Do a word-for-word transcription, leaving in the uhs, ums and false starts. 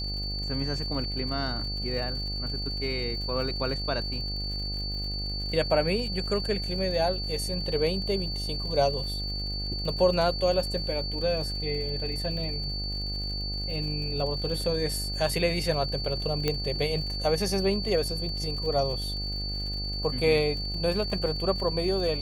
Eso me hace como el clima ideal. No sé tú qué, cuál, cuál es para ti. Mira, para mí yo creo que el clima ideal es entre veinte y veinticinco grados. No por nada todas las temperaturas que realizan en, en laboratorios es, así le dicen a la temperatura ambiente. A veces es veinte y a veces veinticinco grados. Porque uh-huh. no es la temperatura promedio del,